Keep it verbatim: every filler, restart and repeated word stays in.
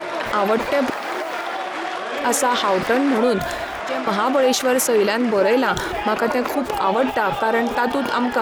आवडटे असा हावटण म्हणून जे महाबळेश्वर सैलान बरयलां म्हाका तें खूब आवडटा, कारण तातूंत आमकां